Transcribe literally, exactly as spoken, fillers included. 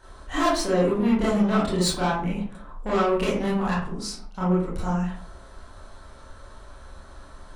Perhaps, though, it would be better not to describe me, or I would get no more apples, I would reply.